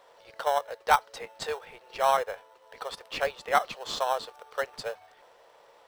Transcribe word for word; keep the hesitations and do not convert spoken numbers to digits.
you can't adapt it to Hinge either, because they've changed the actual size of the printer